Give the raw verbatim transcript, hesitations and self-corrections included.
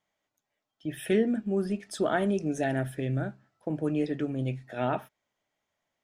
Die Filmmusik zu einigen seiner Filme komponierte Dominik Graf.